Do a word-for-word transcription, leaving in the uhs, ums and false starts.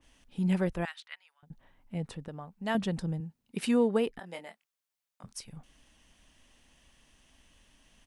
"He never thrashed anyone," answered the monk. "Now, gentlemen, if you will wait a minute, I'll tell you."